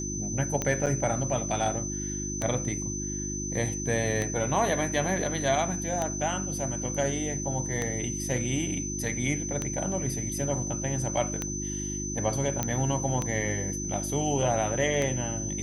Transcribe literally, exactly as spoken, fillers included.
una escopeta disparando para el palaro cada ratico. Este, pero no, ya me, ya me, ya me, ya me estoy adaptando, o sea, me toca ahí, es como que y seguir, seguir practicándolo y seguir siendo constante en esa parte, pues. De paso que también uno como que la suda, la drena, y